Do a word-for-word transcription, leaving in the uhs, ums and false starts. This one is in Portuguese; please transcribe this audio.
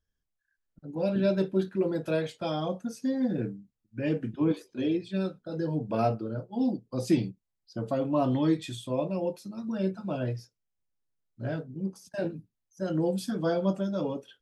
Agora, já depois que a quilometragem está alta, você bebe dois, três, já está derrubado, né? Ou, assim, você faz uma noite só, na outra você não aguenta mais, né? Um que Você é, você é novo, você vai uma atrás da outra.